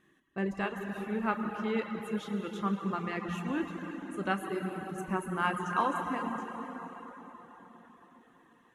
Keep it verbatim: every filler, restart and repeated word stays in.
Weil ich da das Gefühl habe, okay, inzwischen wird schon immer mehr geschult, sodass eben das Personal sich auskennt.